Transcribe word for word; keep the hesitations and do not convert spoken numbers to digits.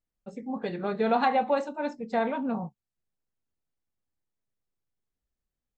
Así como que yo, lo- yo los haya puesto para escucharlos, no.